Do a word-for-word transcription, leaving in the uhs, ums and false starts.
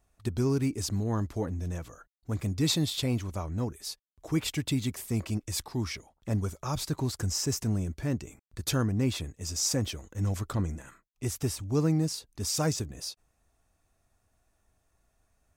Debility is more important than ever. When conditions change without notice, quick strategic thinking is crucial. And with obstacles consistently impending, determination is essential in overcoming them. It's this willingness, decisiveness,